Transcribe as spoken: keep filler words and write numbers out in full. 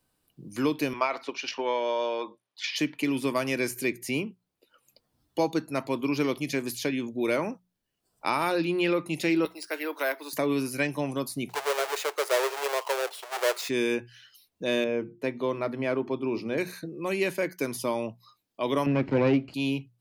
W lutym, marcu przyszło szybkie luzowanie restrykcji. Popyt na podróże lotnicze wystrzelił w górę, a linie lotnicze i lotniska w wielu krajach pozostały z ręką w nocniku, bo nagle się okazało, że nie ma komu obsługiwać tego nadmiaru podróżnych. No i efektem są ogromne kolejki,